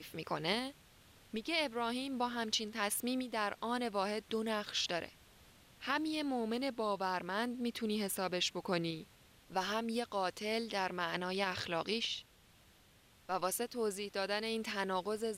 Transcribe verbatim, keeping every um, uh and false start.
میکنه میگه ابراهیم با همچین تصمیمی در آن واحد دو نقش داره. هم یه مؤمن باورمند میتونی حسابش بکنی و هم یه قاتل در معنای اخلاقیش. و واسه توضیح دادن این تناقض